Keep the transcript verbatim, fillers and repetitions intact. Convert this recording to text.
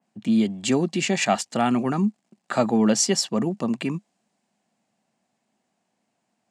इति यज्ज्योतिषशास्त्रानुगुणं खगोळस्य स्वरूपं किम्?